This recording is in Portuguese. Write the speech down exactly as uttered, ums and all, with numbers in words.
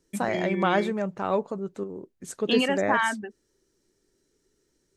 essa a imagem Uhum. mental quando tu escuta esse verso. Engraçado.